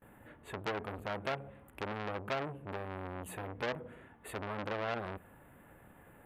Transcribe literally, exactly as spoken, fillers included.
Se puede constatar que en un local del sector se encontraba